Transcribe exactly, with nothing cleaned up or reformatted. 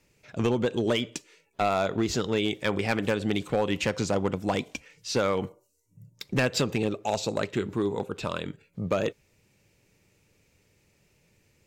a little bit late uh, recently, and we haven't done as many quality checks as I would have liked. So that's something I'd also like to improve over time. But